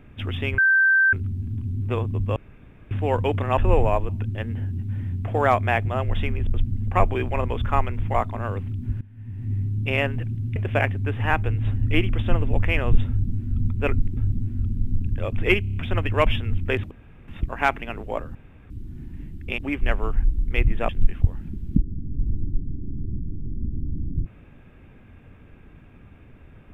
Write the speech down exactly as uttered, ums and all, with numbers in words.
We're seeing the, the, the floor open enough to the lava and pour out magma, and we're seeing these as probably one of the most common flock on Earth. And the fact that this happens, eighty percent of the volcanoes, that eighty percent of the eruptions basically are happening underwater. And we've never made these options before.